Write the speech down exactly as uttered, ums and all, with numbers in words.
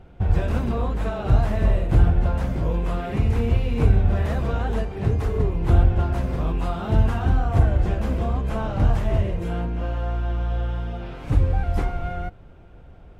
जन्मों का है नाता हमारी मैं बालक तू माता हमारा जन्मों का है नाता।